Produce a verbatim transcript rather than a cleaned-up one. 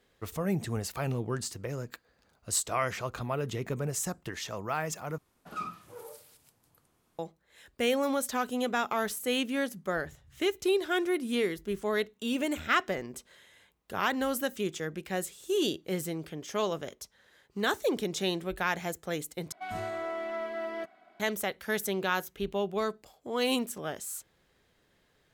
referring to in his final words to Balak, a star shall come out of Jacob and a scepter shall rise out of... Balaam was talking about our Savior's birth fifteen hundred years before it even happened. God knows the future because he is in control of it. Nothing can change what God has placed into attempts at cursing God's people were pointless.